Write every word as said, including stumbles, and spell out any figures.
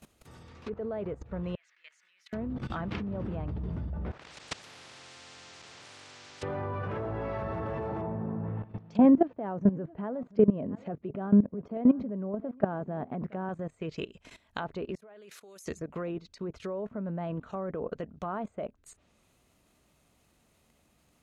With the latest from the S B S Newsroom, I'm Camille Bianchi. Tens of thousands of Palestinians have begun returning to the north of Gaza and Gaza City after Israeli forces agreed to withdraw from a main corridor that bisects